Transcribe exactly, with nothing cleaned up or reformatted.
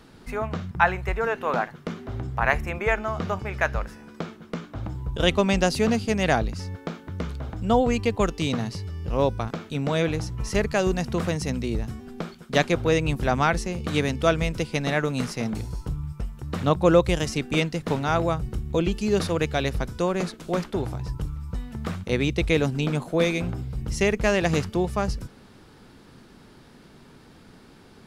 Al interior de tu hogar para este invierno dos mil catorce. Recomendaciones generales. No ubique cortinas, ropa y muebles cerca de una estufa encendida, ya que pueden inflamarse y eventualmente generar un incendio. No coloque recipientes con agua o líquidos sobre calefactores o estufas. Evite que los niños jueguen cerca de las estufas